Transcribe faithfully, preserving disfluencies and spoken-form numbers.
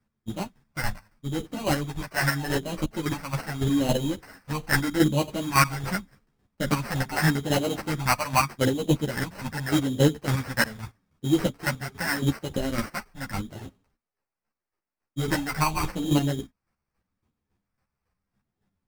ठीक है। तो देखते हैं यानी कि क्या हैंडल होता है। सबसे बड़ी समस्या यही आ रही है, जो कैंडिडेट बहुत कम मार्जिन से कट ऑफ से निकला है, लेकिन अगर उसके यहाँ पर मार्क्स बढ़ेंगे तो फिर हम लोग उनको नई जनरेट कहाँ से करेंगे। तो ये सब चीज देखते हैं इसका क्या रास्ता निकालता है। ये लिखा हुआ मैंने